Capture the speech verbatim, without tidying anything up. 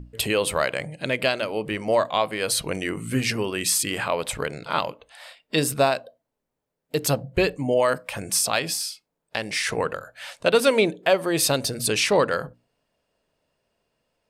Thiel's writing, and again, it will be more obvious when you visually see how it's written out, is that it's a bit more concise and shorter. That doesn't mean every sentence is shorter,